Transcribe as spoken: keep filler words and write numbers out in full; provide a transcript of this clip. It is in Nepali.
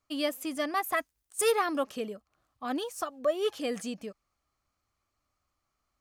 यस सिजनमा साँच्चै राम्रो खेल्यो अनि सबै खेल जित्यो।